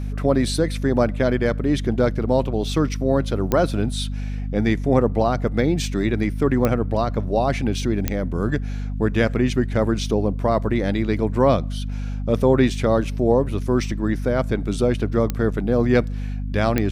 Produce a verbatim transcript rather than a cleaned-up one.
twenty-six Fremont County deputies conducted multiple search warrants at a residence in the four hundred block of Main Street and the thirty-one hundred block of Washington Street in Hamburg, where deputies recovered stolen property and illegal drugs. Authorities charged Forbes with first-degree theft and possession of drug paraphernalia. Downey is